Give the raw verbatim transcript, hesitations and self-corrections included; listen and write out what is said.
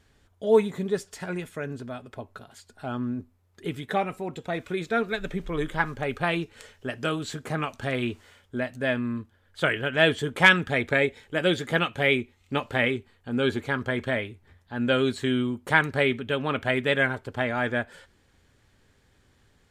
Or you can just tell your friends about the podcast. Um, if you can't afford to pay, please don't let the people who can pay pay. Let those who cannot pay, let them... Sorry, let those who can pay pay. Let those who cannot pay not pay. And those who can pay pay. And those who can pay but don't want to pay, they don't have to pay either.